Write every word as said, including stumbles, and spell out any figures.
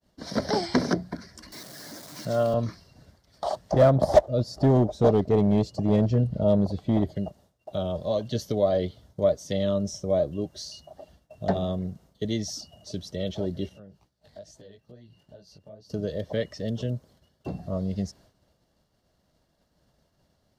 Um, yeah, I'm, I'm still sort of getting used to the engine. Um, there's a few different, uh, oh, just the way, the way it sounds, the way it looks. Um, it is substantially different aesthetically as opposed to the F X engine. Um, you can